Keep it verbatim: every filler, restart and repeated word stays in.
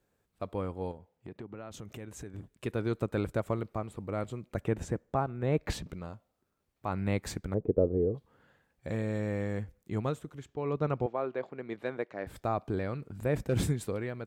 θα πω εγώ. Γιατί ο Μπράνσον κέρδισε και τα δύο τα τελευταία φάουλ πάνω στον Μπράνσον. Τα κέρδισε πανέξυπνα. Πανέξυπνα και τα δύο. Ε, οι ομάδες του Chris Paul όταν αποβάλλονται έχουν μηδέν δεκαεπτά πλέον. Δεύτερο στην ιστορία με